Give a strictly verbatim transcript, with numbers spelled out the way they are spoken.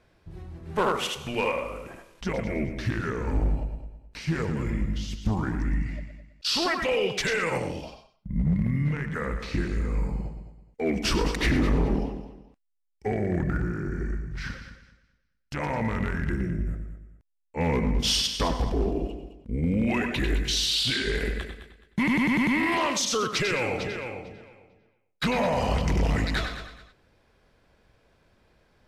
First blood. Double kill. Killing spree. Triple kill. Mega kill. Ultra kill. Ownage. Dominating. Unstoppable. Wicked sick. Monster kill. Godlike.